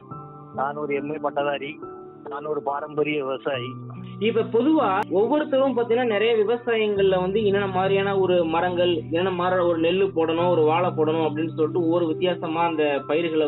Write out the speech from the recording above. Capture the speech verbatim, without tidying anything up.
நான் ஒரு எம்ஏ பட்டதாரி, நான் ஒரு பாரம்பரிய விவசாயி. இப்ப பொதுவா ஒவ்வொருத்தரும் பாத்தீங்கன்னா நிறைய விவசாயங்கள்ல வந்து என்னென்ன மாதிரியான ஒரு மரங்கள், என்னென்ன மாதிரி ஒரு நெல்லு போடணும், ஒரு வாழை போடணும் அப்படின்னு சொல்லிட்டு ஒவ்வொரு வித்தியாசமா அந்த பயிர்களை